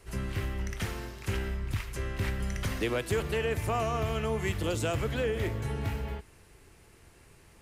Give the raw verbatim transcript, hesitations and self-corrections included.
Des voitures téléphones aux vitres aveuglées,